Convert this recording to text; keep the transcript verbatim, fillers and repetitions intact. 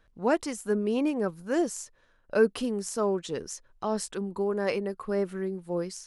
"What is the meaning of this, O king's soldiers?" asked Umgona in a quavering voice.